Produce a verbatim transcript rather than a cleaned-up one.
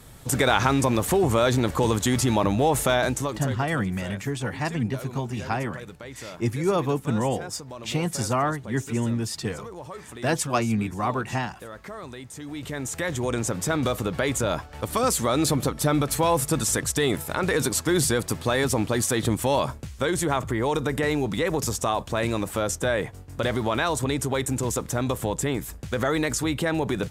to get our hands on the full version of Call of Duty Modern Warfare until October. Hiring managers are having difficulty hiring. If you have open roles, chances are you're feeling this too. That's why you need Robert Half. There are currently two weekends scheduled in September for the beta. The first runs from September twelfth to the sixteenth, and it is exclusive to players on PlayStation four. Those who have pre-ordered the game will be able to start playing on the first day, but everyone else will need to wait until September fourteenth. The very next weekend will be the